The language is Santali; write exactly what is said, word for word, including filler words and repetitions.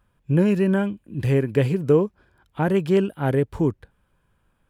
ᱱᱟᱹᱭ ᱨᱮᱱᱟᱜ ᱰᱷᱮᱨ ᱜᱟᱹᱦᱤᱨ ᱫᱚ ᱟᱨᱮᱜᱮᱞ ᱟᱨᱮ ᱯᱷᱩᱴ ᱾